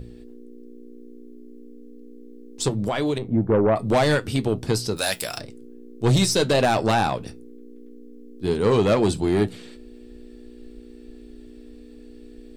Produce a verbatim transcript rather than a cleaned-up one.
So why wouldn't you go up? Why aren't people pissed at that guy? Well, he said that out loud. That, oh, that was weird.